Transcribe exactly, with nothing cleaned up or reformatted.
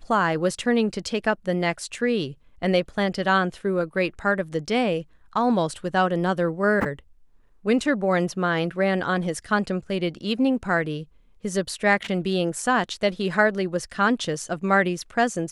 ply was turning to take up the next tree, and they planted on through a great part of the day, almost without another word. Winterbourne's mind ran on his contemplated evening party, his abstraction being such that he hardly was conscious of Marty's presence